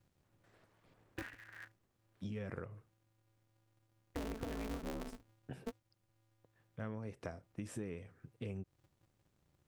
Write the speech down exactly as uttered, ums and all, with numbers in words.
Hierro. Vamos, esta. Dice, en